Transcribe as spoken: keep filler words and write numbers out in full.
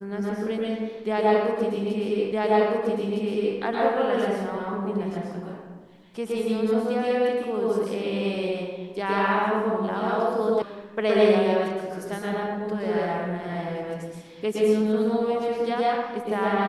personas sufren de algo que tiene que, de algo que tiene que, algo relacionado con el azúcar. Que si no son diabéticos eh, ya formulados o prediabéticos, están a punto de dar una diabetes. Que si no son obesos ya están